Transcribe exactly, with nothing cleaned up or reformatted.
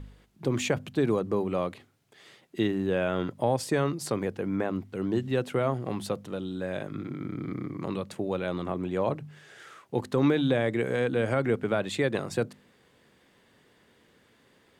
De köpte ju då ett bolag i eh, Asien som heter Mentor Media, tror jag. Omsatte väl eh, om det var två eller en och en halv miljard. Och de är lägre, eller högre upp i värdekedjan. Så att